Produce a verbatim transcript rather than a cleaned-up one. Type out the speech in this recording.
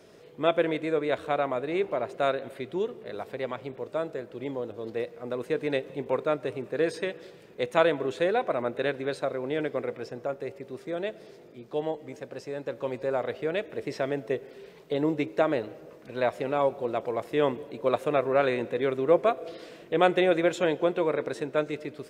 Me ha permitido viajar a Madrid para estar en Fitur, en la feria más importante del turismo, donde Andalucía tiene importantes intereses, estar en Bruselas para mantener diversas reuniones con representantes de instituciones y como vicepresidente del Comité de las Regiones, precisamente en un dictamen relacionado con la población y con las zonas rurales del interior de Europa. He mantenido diversos encuentros con representantes de instituciones